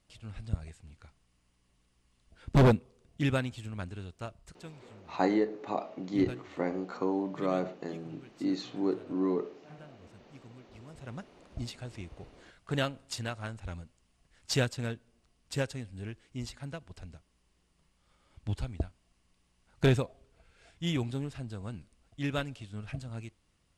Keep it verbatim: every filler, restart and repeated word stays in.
기준을 한정하겠습니까? 법은 일반인 기준으로 만들어졌다. 특정 기준. Hyatt Park, Franco Drive, and Eastwood Road. 한다는 것은 이 건물 이용한 사람만 인식할 수 있고, 그냥 지나가는 사람은 지하철 지하철의 존재를 인식한다, 못한다? 못합니다. 그래서 이 용적률 산정은 일반인 기준으로 한정하기